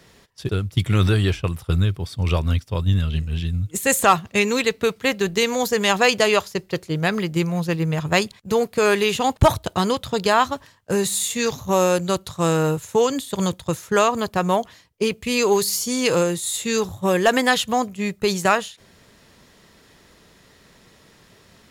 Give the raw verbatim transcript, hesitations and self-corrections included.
C'est un petit clin d'œil à Charles Trenet pour son jardin extraordinaire, j'imagine. C'est ça. Et nous, il est peuplé de démons et merveilles. D'ailleurs, c'est peut-être les mêmes, les démons et les merveilles. Donc, euh, les gens portent un autre regard euh, sur euh, notre euh, faune, sur notre flore notamment, et puis aussi euh, sur euh, l'aménagement du paysage.